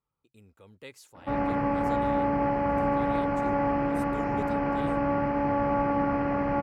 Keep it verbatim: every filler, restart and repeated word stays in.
Income tax file केलो ना जाल्यार अधिकारी आमचेर बोगस दंड थापतले.